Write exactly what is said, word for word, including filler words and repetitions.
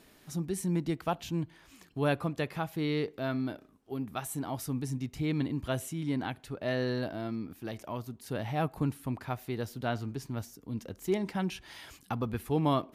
so ein bisschen mit dir quatschen, woher kommt der Kaffee ähm, und was sind auch so ein bisschen die Themen in Brasilien aktuell, ähm, vielleicht auch so zur Herkunft vom Kaffee, dass du da so ein bisschen was uns erzählen kannst. Aber bevor wir